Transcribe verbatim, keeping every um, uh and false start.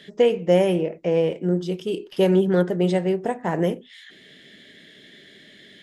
Pra ter ideia, é, no dia que, que a minha irmã também já veio para cá, né?